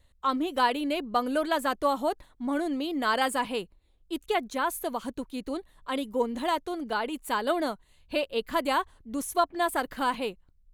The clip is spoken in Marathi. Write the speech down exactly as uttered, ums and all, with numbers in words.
आम्ही गाडीने बंगलोरला जातो आहोत म्हणून मी नाराज आहे. इतक्या जास्त वाहतुकीतून आणि गोंधळातून गाडी चालवणं हे एखाद्या दुःस्वप्नासारखं आहे!